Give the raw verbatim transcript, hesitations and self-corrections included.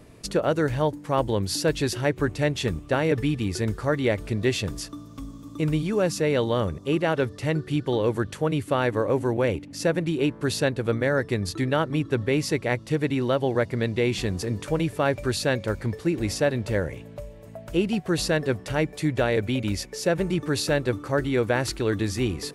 to other health problems such as hypertension, diabetes and cardiac conditions. In the U S A alone, eight out of ten people over twenty-five are overweight, seventy-eight percent of Americans do not meet the basic activity level recommendations and twenty-five percent are completely sedentary. eighty percent of type two diabetes, seventy percent of cardiovascular disease,